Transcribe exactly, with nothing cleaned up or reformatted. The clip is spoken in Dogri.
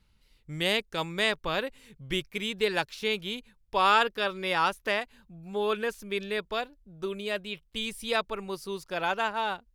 में कम्मै पर बिक्करी दे लक्षें गी पार करने आस्तै बोनस मिलने पर दुनिया दी टीह्‌सी पर मसूस करा दा हा।